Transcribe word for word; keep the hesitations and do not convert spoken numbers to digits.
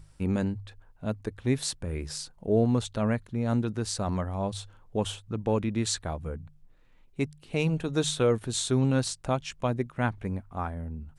He meant at the cliff's base, almost directly under the summer house, was the body discovered. It came to the surface soon as touched by the grappling iron.